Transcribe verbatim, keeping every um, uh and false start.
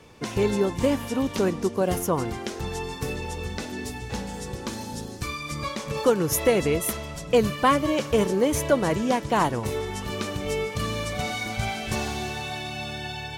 Evangelio dé fruto en tu corazón. Con ustedes, el Padre Ernesto María Caro.